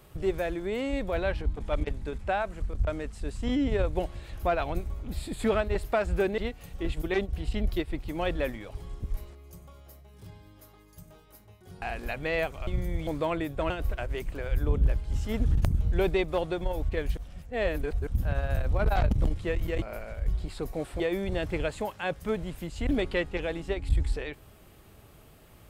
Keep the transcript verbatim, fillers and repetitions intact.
d'évaluer, voilà, je ne peux pas mettre de table, je ne peux pas mettre ceci, euh, bon, voilà, on, sur un espace donné, et je voulais une piscine qui effectivement ait de l'allure. La mer, dans les dents avec l'eau de la piscine, le débordement auquel je... Euh, voilà, donc il y a, il y a euh, qui se confond. Il y a eu une intégration un peu difficile, mais qui a été réalisée avec succès.